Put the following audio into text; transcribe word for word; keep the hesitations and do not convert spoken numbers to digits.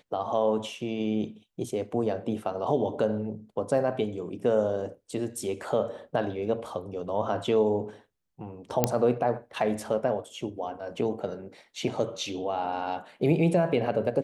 然后去一些不一样的地方。然后我跟我在那边有一个就是捷克那里有一个朋友，然后他就嗯，通常都会带开车带我出去玩啊，就可能去喝酒啊，因为因为在那边他的那个